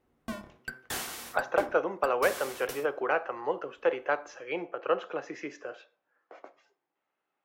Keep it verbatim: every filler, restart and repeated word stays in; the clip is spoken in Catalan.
Es tracta d'un palauet amb jardí decorat amb molta austeritat seguint patrons classicistes.